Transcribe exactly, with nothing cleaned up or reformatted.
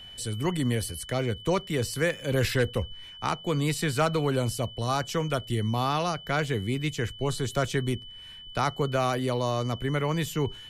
Drugi mjesec, kaže, to ti je sve rešeto. Ako nisi zadovoljan sa plaćom, da ti je mala, kaže, vidit ćeš poslije šta će biti. Tako da, jel, na primjer, oni su